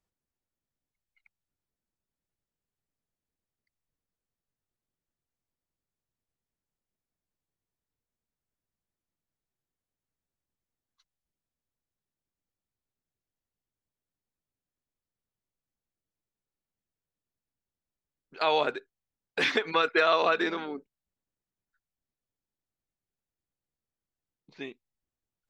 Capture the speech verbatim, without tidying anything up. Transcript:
A ordem. Manter a ordem no mundo. Sim.